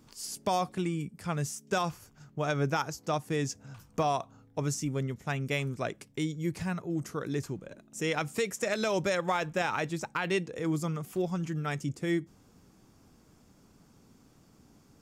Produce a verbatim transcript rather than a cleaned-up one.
sparkly kind of stuff, whatever that stuff is. But obviously when you're playing games, like, you can alter it a little bit. See, I've fixed it a little bit right there. I just added, it was on four hundred ninety-two.